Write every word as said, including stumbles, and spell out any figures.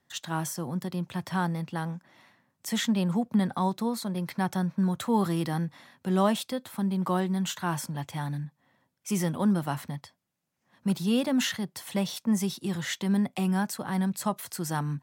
Straße unter den Platanen entlang, zwischen den hupenden Autos und den knatternden Motorrädern, beleuchtet von den goldenen Straßenlaternen. Sie sind unbewaffnet. Mit jedem Schritt flechten sich ihre Stimmen enger zu einem Zopf zusammen,